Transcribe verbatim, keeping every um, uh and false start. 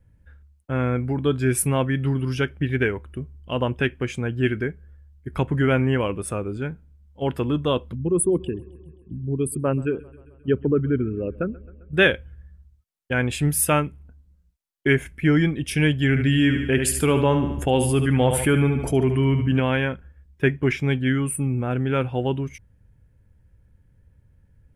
Ee, burada Jason abiyi durduracak biri de yoktu. Adam tek başına girdi. Bir kapı güvenliği vardı sadece. Ortalığı dağıttı. Burası okey. Burası bence yapılabilirdi zaten. De yani şimdi sen F B I'ın içine girdiği ekstradan fazla bir mafyanın koruduğu binaya tek başına giriyorsun. Mermiler havada uç.